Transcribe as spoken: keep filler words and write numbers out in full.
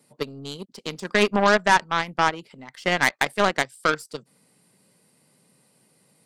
helping me to integrate more of that mind-body connection. I, I feel like I first